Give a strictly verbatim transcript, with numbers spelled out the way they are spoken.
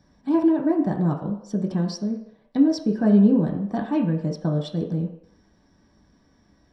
"I have not read that novel," said the counselor. "It must be quite a new one, that Heiberg has published lately."